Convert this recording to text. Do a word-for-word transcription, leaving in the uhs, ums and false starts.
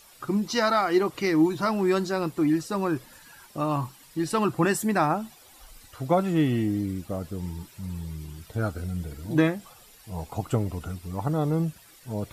금지하라 이렇게 우상호 위원장은 또 일성을 어, 일성을 보냈습니다. 두 가지가 좀 음, 돼야 되는데요. 네. 어, 걱정도 되고요. 하나는 어,